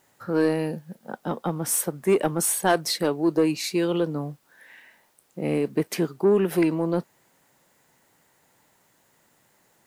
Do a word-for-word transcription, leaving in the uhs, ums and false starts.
המסדי, המסד שעבודה השאיר לנו בתרגול ואימון